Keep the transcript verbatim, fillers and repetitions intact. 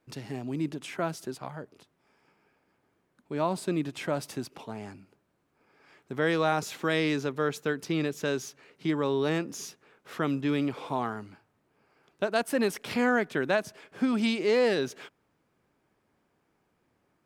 to him. We need to trust his heart. We also need to trust his plan. The very last phrase of verse thirteen, it says, he relents from doing harm. That, that's in his character. That's who he is.